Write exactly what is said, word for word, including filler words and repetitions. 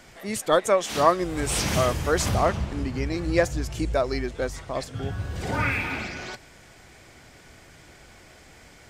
he starts out strong in this uh, first stock in the beginning, he has to just keep that lead as best as possible.